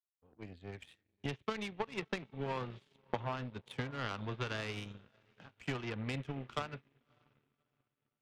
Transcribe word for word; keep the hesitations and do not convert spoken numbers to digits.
We deserved. Yeah, Spoonie, what do you think was behind the turnaround? Was it a purely a mental kind of